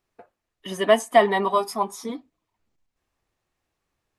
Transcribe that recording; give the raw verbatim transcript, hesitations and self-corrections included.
Je sais pas si tu as le même ressenti?